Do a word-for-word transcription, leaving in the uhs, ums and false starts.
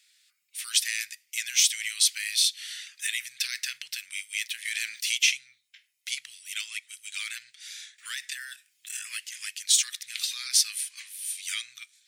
firsthand in their studio space. And even Ty Templeton, we, we interviewed him teaching people, you know, like we, we got him right there, uh, like like instructing a class of, of young